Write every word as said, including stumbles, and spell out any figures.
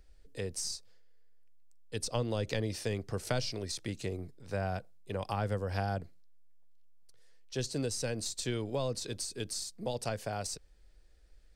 It's it's unlike anything, professionally speaking, that, you know, I've ever had. Just in the sense too, well, it's it's it's multifaceted.